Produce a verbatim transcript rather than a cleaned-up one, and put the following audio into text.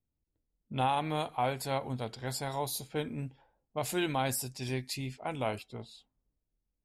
Name, Alter und Adresse herauszufinden, war für den Meisterdetektiv ein Leichtes.